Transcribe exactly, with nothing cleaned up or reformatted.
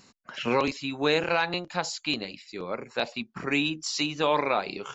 Roedd hi wir angen cysgu neithiwr, felly pryd sydd orau i'w